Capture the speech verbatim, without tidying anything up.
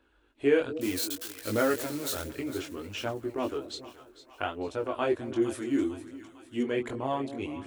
Here, at least, Americans and Englishmen shall be brothers, and whatever I can do for you, you may command me